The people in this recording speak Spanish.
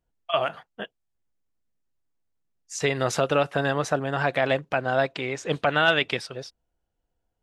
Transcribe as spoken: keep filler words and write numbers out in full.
Ah, bueno. eh, Sí, nosotros tenemos al menos acá la empanada que es empanada de queso, ¿es?